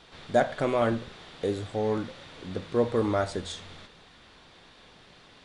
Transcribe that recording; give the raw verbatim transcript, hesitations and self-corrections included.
That command is hold the proper message.